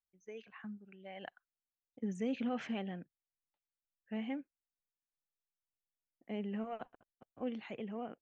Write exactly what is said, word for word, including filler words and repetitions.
ازيك؟ الحمد لله. لا، ازيك اللي هو فعلا فاهم، اللي هو قولي الحقيقة اللي هو